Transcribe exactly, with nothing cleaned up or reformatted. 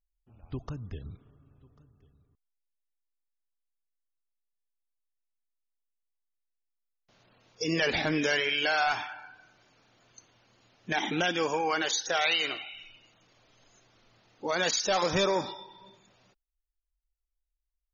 تقدم إن الحمد لله نحمده ونستعينه ونستغفره